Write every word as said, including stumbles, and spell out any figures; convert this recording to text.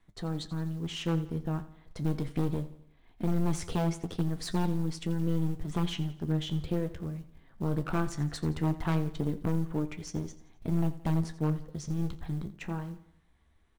Attar's army was surely thought to be defeated, and in this case the King of Sweden was to remain in possession of the Russian territory, while the Cossacks were to retire to their own fortresses and live thenceforth as an independent tribe.